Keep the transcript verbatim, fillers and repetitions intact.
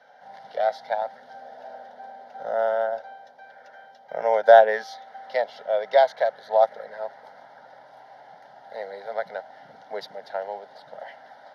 gas cap. Uh, I don't know what that is. Can't. Uh, the gas cap is locked right now. Anyways, I'm not gonna waste my time over this car.